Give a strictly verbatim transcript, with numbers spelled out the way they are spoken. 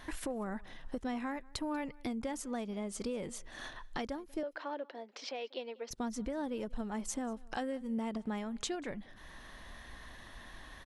For, with my heart torn and desolated as it is, I don't feel called upon to take any responsibility upon myself other than that of my own children.